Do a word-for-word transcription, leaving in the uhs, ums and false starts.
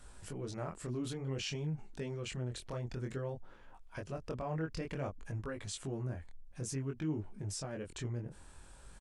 If it was not for losing the machine, the Englishman explained to the girl, I'd let the bounder take it up and break his fool neck, as he would do inside of two minutes.